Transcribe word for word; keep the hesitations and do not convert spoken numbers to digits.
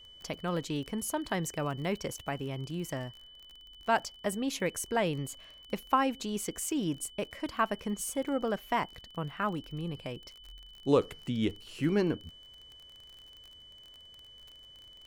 Technology can sometimes go unnoticed by the end user. But, as Misha explains, if five G succeeds, it could have a considerable effect on how we communicate. Look, the human